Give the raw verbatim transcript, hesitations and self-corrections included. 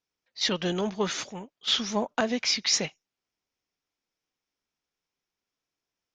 sur de nombreux fronts, souvent avec succès.